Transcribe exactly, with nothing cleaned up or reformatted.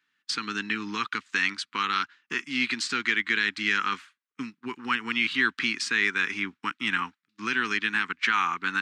some of the new look of things, but uh, it, you can still get a good idea of when when you hear Pete say that he, you know, literally didn't have a job, and then